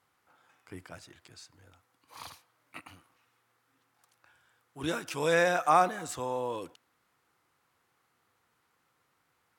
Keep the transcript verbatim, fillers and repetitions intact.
거기까지 읽겠습니다. 우리가 교회 안에서